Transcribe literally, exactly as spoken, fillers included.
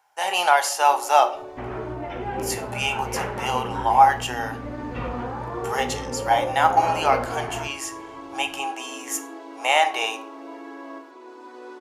setting ourselves up to be able to build larger bridges, right? Not only are countries making these mandate